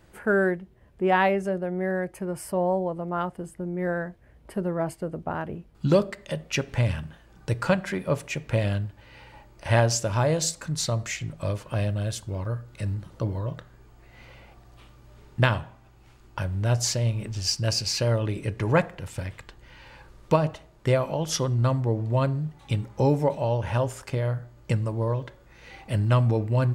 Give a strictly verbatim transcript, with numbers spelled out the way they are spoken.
I've heard the eyes are the mirror to the soul, while the mouth is the mirror to the rest of the body. Look at Japan. The country of Japan has the highest consumption of ionized water in the world. Now, I'm not saying it is necessarily a direct effect, but they are also number one in overall health care in the world and number one